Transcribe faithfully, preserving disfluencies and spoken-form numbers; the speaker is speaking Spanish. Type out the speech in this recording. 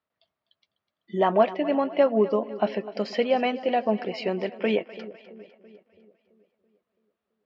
La muerte de Monteagudo afectó seriamente la concreción del proyecto.